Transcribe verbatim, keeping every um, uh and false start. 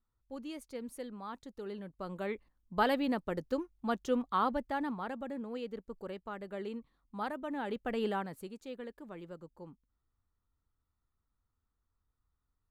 புதிய stem cell மாற்று தொழில்நுட்பங்கள் பலவீனப்படுத்தும் மற்றும் ஆபத்தான மரபணு நோயெதிர்ப்பு குறைபாடுகளின் மரபணு அடிப்படையிலான சிகிச்சைகளுக்கு வழிவகுக்கும்.